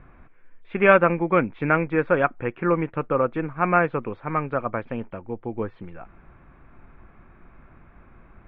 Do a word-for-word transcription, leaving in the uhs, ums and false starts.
시리아 당국은 진앙지에서 약 백 킬로미터 떨어진 하마에서도 사망자가 발생했다고 보고했습니다.